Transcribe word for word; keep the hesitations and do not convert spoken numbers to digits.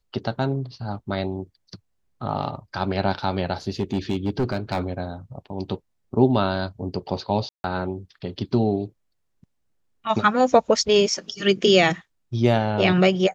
kita kan saat main uh, kamera-kamera C C T V gitu kan, kamera apa untuk rumah, untuk kos-kosan, kayak gitu. Oh, Nah, kamu fokus di security ya, iya, yang bagian